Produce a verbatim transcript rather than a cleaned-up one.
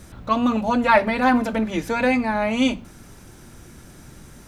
ก็มึงพ่นใหญ่ไม่ได้มึงจะเป็นผีเสื้อได้ไง